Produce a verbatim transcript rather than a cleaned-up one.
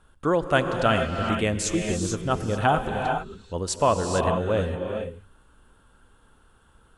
Burl thanked Diamond and began sweeping as if nothing had happened, while his father led him away.